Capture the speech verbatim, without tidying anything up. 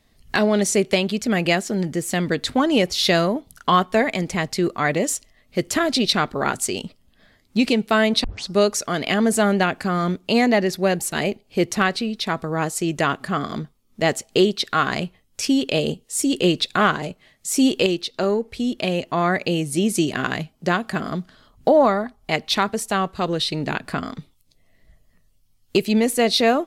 I want to say thank you to my guest on the December twentieth show, author and tattoo artist, Hitachi Chaparazzi. You can find Chop's books on Amazon dot com and at his website, Hitachi Chaparazzi dot com. That's H I T A C H I C H O P A R A Z Z I dot com or at Chopastyle Publishing dot com. If you missed that show,